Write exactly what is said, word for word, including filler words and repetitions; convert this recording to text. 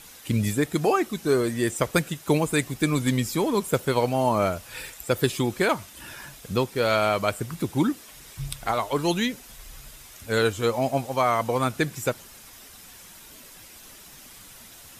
qui me disait que bon, écoute, il euh, y a certains qui commencent à écouter nos émissions, donc ça fait vraiment, euh, ça fait chaud au cœur. Donc, euh, bah, c'est plutôt cool. Alors aujourd'hui, euh, je, on, on va aborder un thème qui s'appelle